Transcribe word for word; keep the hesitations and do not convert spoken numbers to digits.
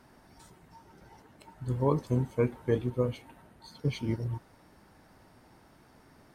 The whole thing felt really rushed, especially when